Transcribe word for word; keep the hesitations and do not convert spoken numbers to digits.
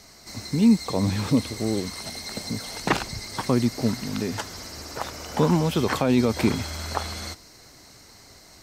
民家のようなところに入り込むので、これもうちょっと帰りがけ